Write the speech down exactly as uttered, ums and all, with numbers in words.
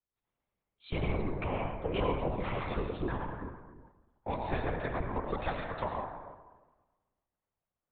シリーズ系エリートに配信した音声だけのポッドキャスト